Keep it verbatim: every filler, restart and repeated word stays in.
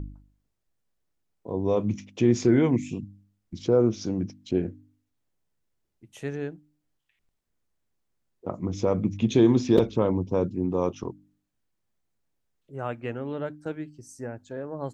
Vallahi bitki çayı seviyor musun? İçer misin bitki çayı? İçerim. Ya mesela bitki çayı mı siyah çay mı tercihin daha çok? Ya genel olarak tabii ki siyah çay ama